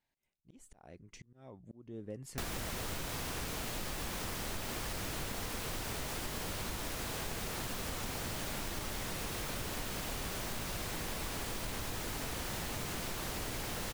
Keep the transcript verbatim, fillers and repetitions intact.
Nächster Eigentümer wurde Wenzel.